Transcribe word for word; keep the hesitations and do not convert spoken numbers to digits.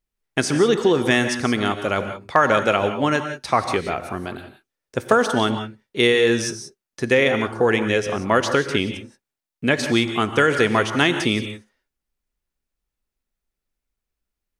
and some really cool events coming up that I'm part of that I want to talk to you about for a minute. The first one is today I'm recording this on March thirteenth. Next week on Thursday, March nineteenth,